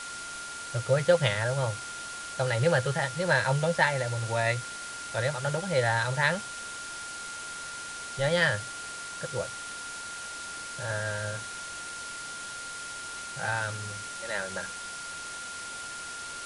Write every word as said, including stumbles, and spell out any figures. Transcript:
Rồi cuối chốt hạ đúng không? Câu này nếu mà tôi thắng, nếu mà ông đoán sai là mình què, còn nếu mà ông đoán đúng thì là ông thắng. Nhớ nha. Kết quả à, à, cái nào nè.